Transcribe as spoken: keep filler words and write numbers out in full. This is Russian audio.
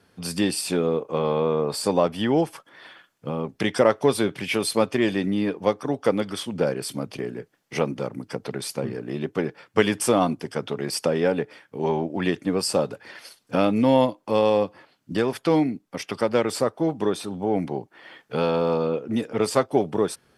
Здесь э, э, Соловьев э, при Каракозове, причем смотрели не вокруг, а на государя смотрели жандармы, которые стояли, или поли- полицианты, которые стояли у, у Летнего сада. Э, Но э, дело в том, что когда Рысаков бросил бомбу, э, не, Рысаков бросил